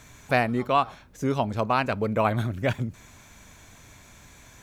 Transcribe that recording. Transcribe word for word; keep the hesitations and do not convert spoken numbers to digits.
แฟนนี่ก็ซื้อของชาวบ้านจากบนดอยมาเหมือนกัน